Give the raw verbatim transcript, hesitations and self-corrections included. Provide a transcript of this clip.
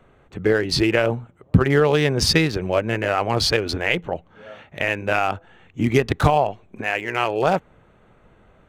to Barry Zito pretty early in the season, wasn't it? I want to say it was in April. Yeah. And uh, you get the call. Now, you're not a left.